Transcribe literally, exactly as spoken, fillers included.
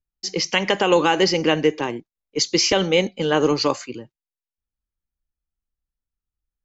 estan catalogades en gran detall, especialment en la drosòfila.